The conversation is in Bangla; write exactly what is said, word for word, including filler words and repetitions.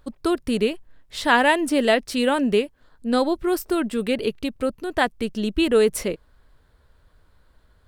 উত্তর তীরে, সারান জেলার চিরন্দে নবপ্রস্তর যুগের একটি প্রত্নতাত্ত্বিক লিপি রয়েছে।